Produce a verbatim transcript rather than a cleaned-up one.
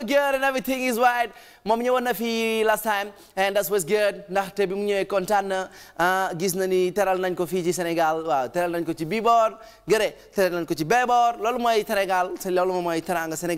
good and everything is right. Mom ñëwoon na fi last time and that was good ndaxte bi mu ñëwee kontaan na gis na ni teral nañ ko fii ci Sénégal waaw teral nañ ko ci bii boor gërë teral nañ ko ci bee boor loolu mooy Sénégal loolu moom mooy teranga Sénégal